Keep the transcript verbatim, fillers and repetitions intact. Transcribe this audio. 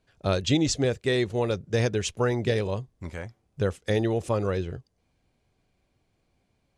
Uh, Jeannie Smith gave one of, they had their spring gala, okay, their annual fundraiser.